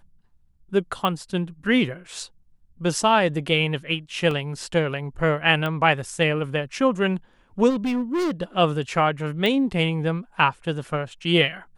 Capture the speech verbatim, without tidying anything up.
The constant breeders, beside the gain of eight shillings sterling per annum by the sale of their children, will be rid of the charge of maintaining them after the first year.